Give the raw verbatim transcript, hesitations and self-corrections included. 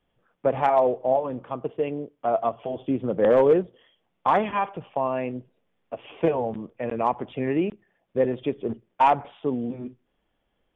but how all-encompassing a, a full season of Arrow is. I have to find a film and an opportunity that is just an absolute